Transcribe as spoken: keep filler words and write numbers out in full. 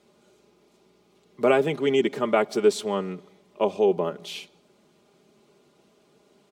But I think we need to come back to this one a whole bunch.